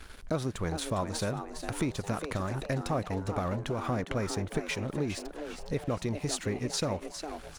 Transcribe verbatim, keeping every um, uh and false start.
As the twins' father said, a feat of that kind entitled the Baron to a high place in fiction at least, if not in history itself.